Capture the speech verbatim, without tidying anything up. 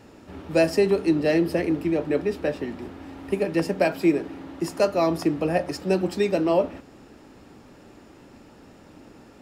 वैसे जो एंजाइम्स हैं इनकी भी अपनी अपनी स्पेशलिटी, ठीक है। जैसे पेप्सिन है, इसका काम सिंपल है, इसने कुछ नहीं करना और